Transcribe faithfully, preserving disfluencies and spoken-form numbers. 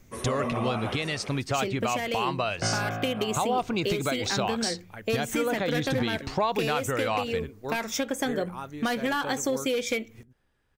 Dirk and Will McGinnis, let me talk to you about Bombas. How often do you think about your socks? I feel like I used to be, probably not very often. Karshak Sangam, Mahila Association.